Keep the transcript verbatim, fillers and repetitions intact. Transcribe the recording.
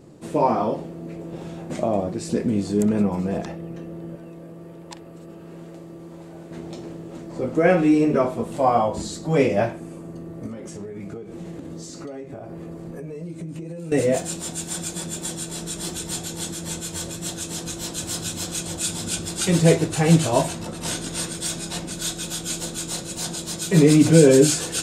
file. Oh, just let me zoom in on that. So I've ground the end off a file square. It makes a really good scraper. And then you can get in there. And take the paint off. And any burrs